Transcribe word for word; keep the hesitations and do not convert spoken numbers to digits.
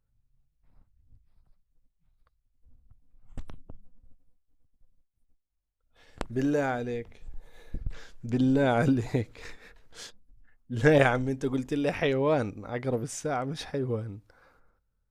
بالله عليك، بالله عليك. لا يا عم، انت قلت لي حيوان، عقرب الساعة مش حيوان.